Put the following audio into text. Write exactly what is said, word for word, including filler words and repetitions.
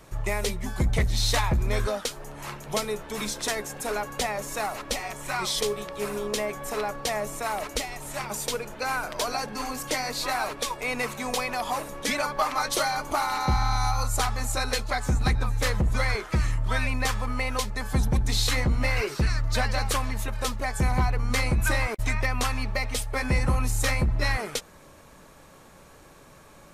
down and you could catch a shot, nigga. Running through these checks till I pass out. Pass out. And shorty give me neck till I pass out. Pass out. I swear to God, all I do is cash out. And if you ain't a hoe, get up on my trap house. I've been selling cracks since like the fifth grade. Really never made no difference with the shit made. Jaja told me flip them packs and how to maintain. Get that money back and spend it on the same thing.